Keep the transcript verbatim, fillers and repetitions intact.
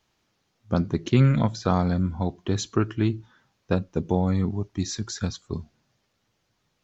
But the king of Salem hoped desperately that the boy would be successful.